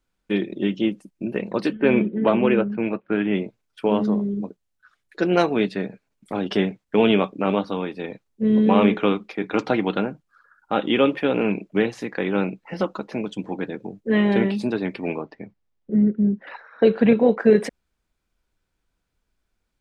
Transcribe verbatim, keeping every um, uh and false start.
그 얘기인데 음, 어쨌든 마무리 음, 같은 것들이 좋아서 음, 막 끝나고 이제 아 이게 영혼이 막 남아서 이제 막 마음이 음, 그렇게 그렇다기보다는 아 이런 표현은 왜 했을까 이런 해석 같은 거 좀 보게 되고 재밌게 네. 진짜 재밌게 본 것 같아요. 음, 음. 네, 그리고 그